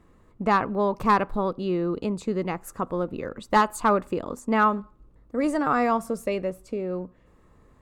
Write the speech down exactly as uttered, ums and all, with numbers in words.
that will catapult you into the next couple of years. That's how it feels. Now, the reason I also say this too